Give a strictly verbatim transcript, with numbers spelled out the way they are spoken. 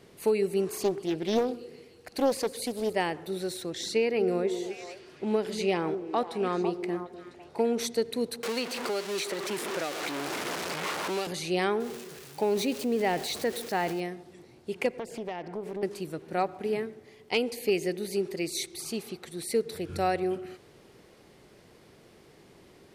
Foi o vinte e cinco de abril que trouxe a possibilidade dos Açores serem hoje uma região autonómica com um estatuto político-administrativo próprio, uma região com legitimidade estatutária e capacidade governativa própria em defesa dos interesses específicos do seu território